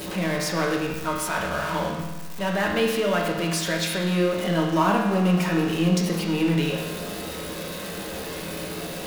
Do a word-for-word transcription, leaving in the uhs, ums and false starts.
parents who are living outside of our home. Now that may feel like a big stretch for you, and a lot of women coming into the community